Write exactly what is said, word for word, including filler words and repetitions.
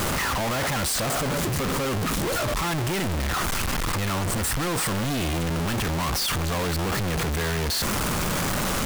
all that kind of stuff. But, but, but upon getting there, you know, the thrill for me in the winter months was always looking at the various